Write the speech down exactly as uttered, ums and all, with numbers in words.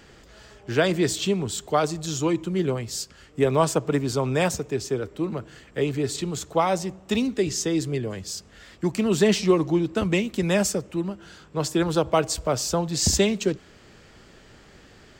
Já investimos quase dezoito milhões e a nossa previsão nessa terceira turma é investirmos quase trinta e seis milhões. E o que nos enche de orgulho também é que nessa turma nós teremos a participação de cento e oitenta